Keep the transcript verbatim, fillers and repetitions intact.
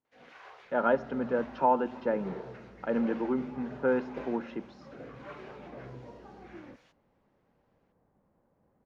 Er reiste mit der Charlotte Jane, einem der berühmten First Four Ships.